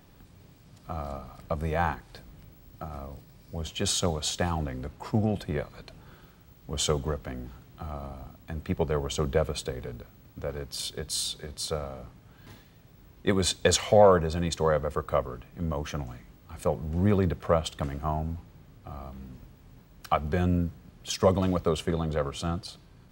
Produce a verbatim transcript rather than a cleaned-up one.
uh, of the act uh, was just so astounding. The cruelty of it was so gripping, uh, and people there were so devastated that it's it's it's uh, it was as hard as any story I've ever covered emotionally. I felt really depressed coming home. Um, I've been struggling with those feelings ever since.